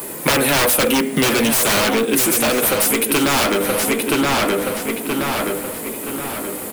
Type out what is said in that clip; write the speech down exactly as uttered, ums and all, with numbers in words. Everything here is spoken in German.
Mein Herr, vergebt mir, wenn ich sage, es ist eine verzwickte Lage, verzwickte Lage, verzwickte Lage, verzwickte Lage.